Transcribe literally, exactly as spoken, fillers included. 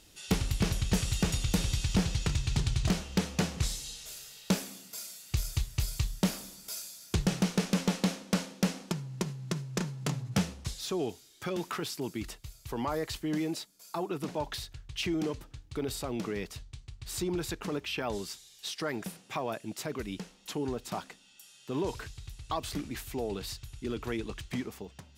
So, Pearl Crystal Beat. From my experience, out of the box, tune up, gonna sound great. Seamless acrylic shells, strength, power, integrity, tonal attack. The look, absolutely flawless. You'll agree it looks beautiful.